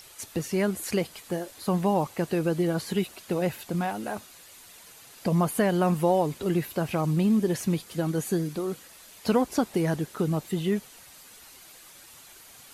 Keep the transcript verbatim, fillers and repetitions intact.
speciellt släkte som vakat över deras rykte och eftermäle. De har sällan valt att lyfta fram mindre smickrande sidor, trots att det hade kunnat fördjupa